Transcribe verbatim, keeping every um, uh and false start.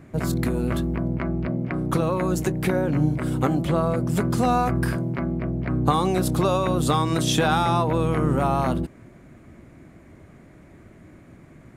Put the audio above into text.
That's good. Close the curtain, unplug the clock. Hung his clothes on the shower rod.